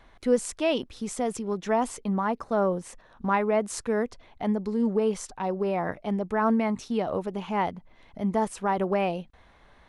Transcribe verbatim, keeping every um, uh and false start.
To escape, he says he will dress in my clothes, my red skirt and the blue waist I wear, and the brown mantilla over the head, and thus ride away.